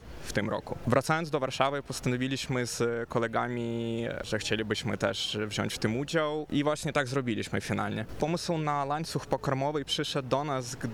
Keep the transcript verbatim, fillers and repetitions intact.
w tym roku. Wracając do Warszawy, postanowiliśmy z kolegami, że chcielibyśmy też wziąć w tym udział i właśnie tak zrobiliśmy finalnie. Pomysł na łańcuch pokarmowy przyszedł do nas,